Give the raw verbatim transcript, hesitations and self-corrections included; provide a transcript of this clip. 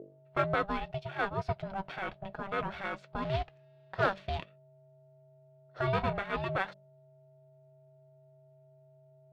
و مواردی که حواستون رو پرت میکنه رو حذف کنید کافیه. حالا به محل مخصوص